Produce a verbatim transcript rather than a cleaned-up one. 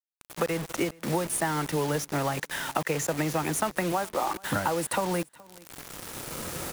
but it, it would sound to a listener like, okay, something's wrong, and something was wrong. Right. I was totally, totally